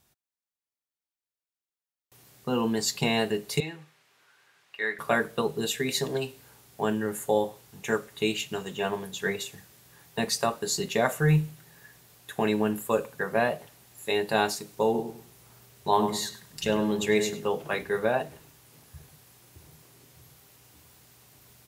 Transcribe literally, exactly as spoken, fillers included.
Little Miss Canada two. Gary Clark built this recently. Wonderful interpretation of the Gentleman's Racer. Next up is the Jeffrey. twenty-one foot Gravette. Fantastic boat. Longest Gentleman's Racer built by Gravette.